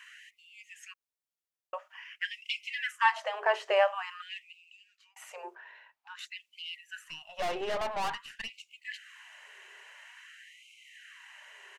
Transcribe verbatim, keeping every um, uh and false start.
Entre na minha cidade tem um castelo enorme, lindíssimo, dos templírios, assim. E aí ela mora de frente pro castelo.